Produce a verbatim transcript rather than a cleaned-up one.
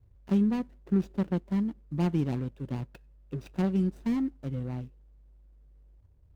Hainbat klusterretan badira loturak, euskalgintzan ere bai.